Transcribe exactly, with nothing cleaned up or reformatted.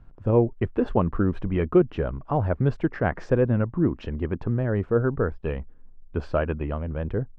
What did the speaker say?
Though, if this one proves to be a good gem, I'll have Mister Track set it in a brooch and give it to Mary for her birthday," decided the young inventor.